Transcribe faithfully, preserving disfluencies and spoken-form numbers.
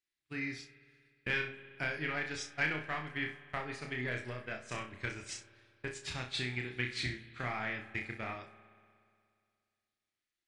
please. And uh, you know, I just I know probably probably some of you guys love that song because it's it's touching and it makes you cry and think about